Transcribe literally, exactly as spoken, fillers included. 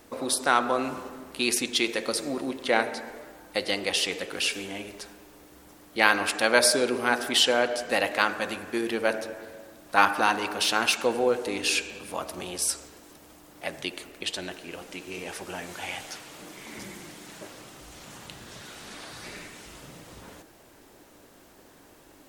A pusztában készítsétek az Úr útját, egyengessétek ösvényeit. János teveszőruhát viselt, derekán pedig bőrövet, tápláléka sáska volt és vadméz. Eddig Istennek írott igéje, foglaljunk helyet.